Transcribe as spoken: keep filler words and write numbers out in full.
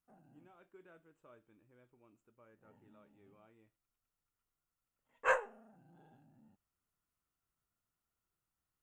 You're not a good advertisement, whoever wants to buy a doggy like you, are you?